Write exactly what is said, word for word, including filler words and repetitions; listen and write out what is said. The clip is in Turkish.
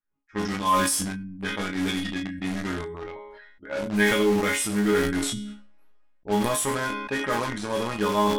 Çocuğun ailesinin ne kadar ileri gidebildiğini görüyorsun böyle. Yani ne kadar uğraştığını görebiliyorsun. Ondan sonra tekrardan bizim adama yalan